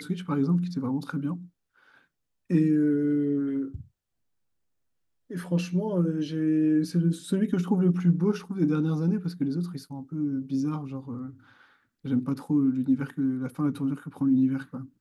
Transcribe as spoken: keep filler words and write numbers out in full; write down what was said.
Switch, par exemple, qui était vraiment très bien. Et, euh, et franchement, euh, j'ai, c'est le- celui que je trouve le plus beau, je trouve, des dernières années, parce que les autres, ils sont un peu bizarres. Genre, euh, j'aime pas trop l'univers que, la fin, la tournure que prend l'univers, quoi.